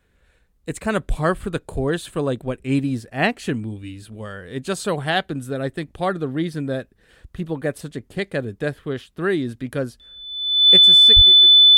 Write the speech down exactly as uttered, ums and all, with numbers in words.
it's kind of par for the course for like what eighties action movies were. It just so happens that I think part of the reason that people get such a kick out of Death Wish three is because it's a